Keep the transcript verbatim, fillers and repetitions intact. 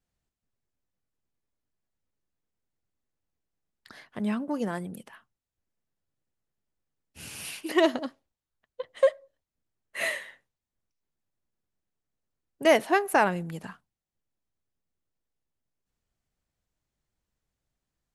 아니요, 한국인 아닙니다. 네, 서양 사람입니다.